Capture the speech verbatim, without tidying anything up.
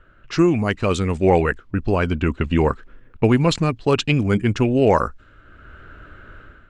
"True, my cousin of Warwick," replied the Duke of York, "but we must not plunge England into war."